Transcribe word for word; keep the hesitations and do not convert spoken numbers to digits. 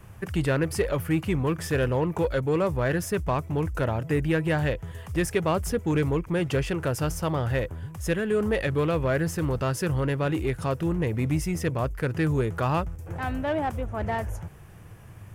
की जानिब से अफ्रीकी मुल्क सिरालोन को एबोला वायरस से पाक मुल्क करार दे दिया गया है, जिसके बाद से पूरे मुल्क में जश्न का सा समा है। सिरालियोन में एबोला वायरस से मुतासिर होने वाली एक खातून ने बीबीसी से बात करते हुए कहा,